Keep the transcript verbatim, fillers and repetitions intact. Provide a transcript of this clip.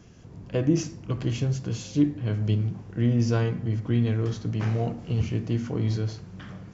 At these locations the strips have been redesigned with green arrows to be more intuitive for users